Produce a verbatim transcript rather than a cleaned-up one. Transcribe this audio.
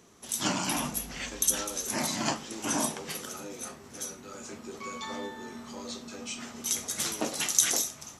take that as too much open eyeing up, and I think that that probably caused some tension between the teams.